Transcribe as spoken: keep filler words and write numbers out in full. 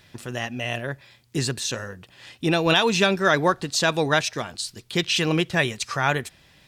for that matter, is absurd. You know, when I was younger, I worked at several restaurants. The kitchen, let me tell you, it's crowded.